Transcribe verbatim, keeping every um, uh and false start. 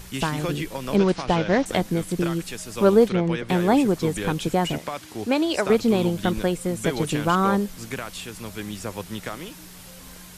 society in which diverse ethnicities, religions, and languages come together, many originating from places such as Iran,